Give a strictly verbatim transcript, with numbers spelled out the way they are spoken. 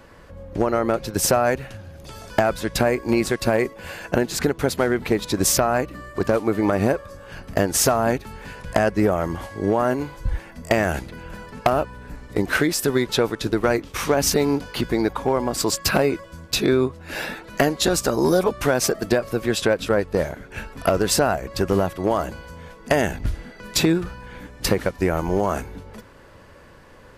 One arm out to the side. Abs are tight, knees are tight. And I'm just going to press my rib cage to the side without moving my hip. And side. Add the arm. One and up. Increase the reach over to the right, pressing, keeping the core muscles tight. Two. And just a little press at the depth of your stretch right there. Other side to the left. One and two. Take up the arm. One